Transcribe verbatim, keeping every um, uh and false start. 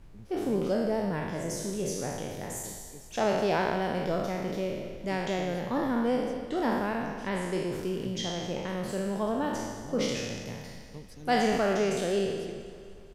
فرودگاه در مرکز سوریه صورت گرفته است. شبکه العلم ادعا کرده که در جریان آن حمله دو نفر از به گفته این شبکه عناصر مقاومت کشته شده بودند. وزیر خارجه اسرائیل